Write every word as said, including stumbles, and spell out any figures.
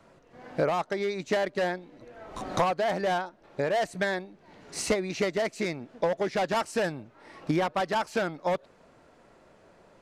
Rakıyı içerken kadehle resmen sevişeceksin, okuşacaksın, yapacaksın. O